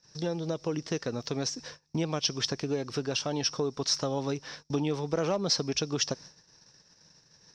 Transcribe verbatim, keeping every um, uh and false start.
względu na politykę. Natomiast nie ma czegoś takiego jak wygaszanie szkoły podstawowej, bo nie wyobrażamy sobie czegoś takiego